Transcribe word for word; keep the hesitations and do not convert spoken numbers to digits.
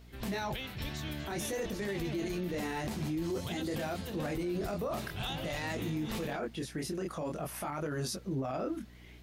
Now, I said at the very beginning that you ended up writing a book that you put out just recently called A Father's Love.